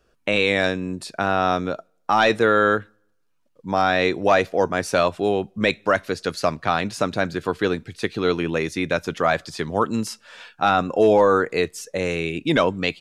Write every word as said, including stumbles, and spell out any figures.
and um, either my wife or myself will make breakfast of some kind. Sometimes if we're feeling particularly lazy, that's a drive to Tim Hortons, um, or it's a, you know, make